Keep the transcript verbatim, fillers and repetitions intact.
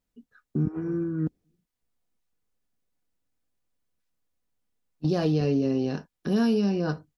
うーん。いやいやいやいや。いやいやいや。